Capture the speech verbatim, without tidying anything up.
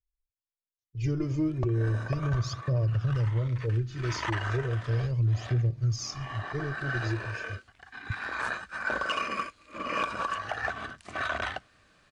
Dieu le veut, ne dénonce pas Bradavoine pour mutilation volontaire, le sauvant ainsi du peloton d'exécution.